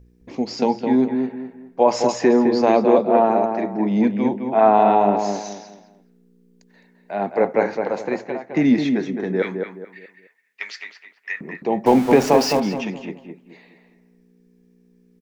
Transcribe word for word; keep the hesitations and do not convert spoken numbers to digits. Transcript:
função que possa ser usado, atribuído às, para as três características, entendeu? Então vamos pensar o seguinte aqui.